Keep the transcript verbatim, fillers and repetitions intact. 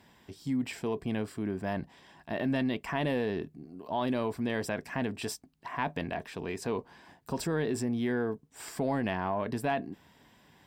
a huge Filipino food event. And then it kind of, all I know from there is that it kind of just happened, actually. So Cultura is in year four now. Does that